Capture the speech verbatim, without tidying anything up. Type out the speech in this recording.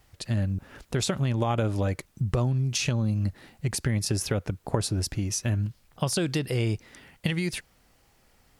And there's certainly a lot of like bone chilling experiences throughout the course of this piece. And also did a interview th-